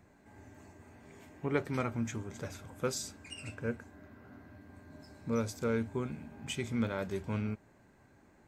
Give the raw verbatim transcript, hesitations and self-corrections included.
ولا كما راكم تشوفوا لتحت في القفص هكاك. البلاصتو يكون ماشي كما العاده، يكون